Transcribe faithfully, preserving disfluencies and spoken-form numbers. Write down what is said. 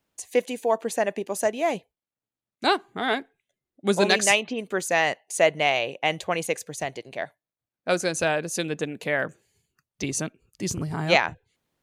fifty-four percent of people said yay. Oh, all right. Was the Only next nineteen percent said nay, and twenty-six percent didn't care. I was going to say, I'd assume that didn't care. Decent. Decently high up. Yeah.